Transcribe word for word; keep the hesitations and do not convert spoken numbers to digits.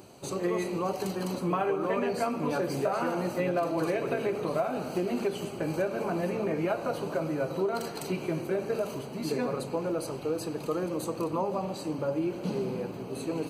Nosotros eh, no atendemos Mario Eugenia Campos está en la boleta electoral. Tienen que suspender de manera inmediata su candidatura y que enfrente la justicia. Le corresponde a las autoridades electorales. Nosotros no vamos a invadir eh, atribuciones.